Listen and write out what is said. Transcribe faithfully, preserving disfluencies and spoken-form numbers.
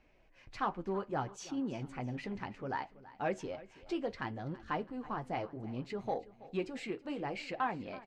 差不多要七年才能生产出来，而且这个产能还规划在五年之后，也就是未来十二年